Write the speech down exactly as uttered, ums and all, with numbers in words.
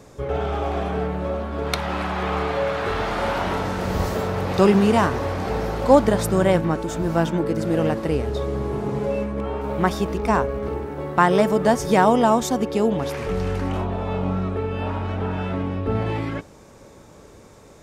Τολμηρά, κόντρα στο ρεύμα του συμβιβασμού και της μοιρολατρείας. Μαχητικά, παλεύοντας για όλα όσα δικαιούμαστε.